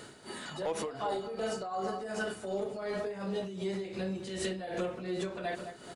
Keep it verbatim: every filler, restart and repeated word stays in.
जब IP address डाल देते हैं सर फोर पॉइंट पे हमने ये देखना नीचे से नेटवर्क प्लेस जो कनेक्ट